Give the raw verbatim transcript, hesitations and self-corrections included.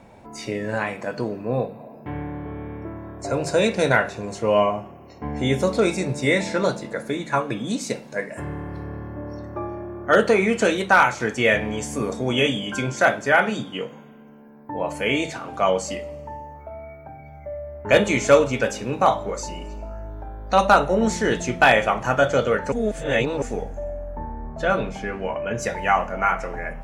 亲爱的杜牧，从崔推那儿听说，痞子最近结识了几个非常理想的人，而对于这一大事件，你似乎也已经善加利用，我非常高兴。根据收集的情报获悉，到办公室去拜访他的这对夫妇，正是我们想要的那种人。